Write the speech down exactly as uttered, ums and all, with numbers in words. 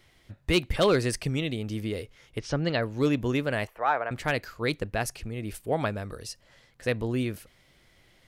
big pillars is community in D V A. It's something I really believe in and I thrive, and I'm trying to create the best community for my members because I believe